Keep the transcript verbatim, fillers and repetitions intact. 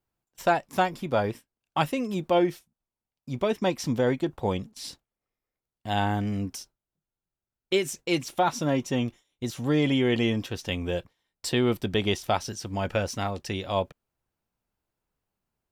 Th- thank you both. I think you both you both make some very good points, and it's it's fascinating. It's really really interesting that two of the biggest facets of my personality are